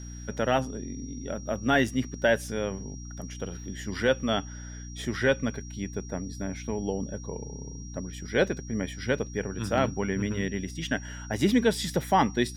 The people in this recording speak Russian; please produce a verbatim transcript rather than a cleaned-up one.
Это раз... Одна из них пытается там что-то сюжетно, сюжетно какие-то там, не знаю, что Lone Echo, там же сюжет, я так понимаю, сюжет от первого лица, uh-huh, более-менее uh-huh. реалистично. А здесь, мне кажется, чисто фан. То есть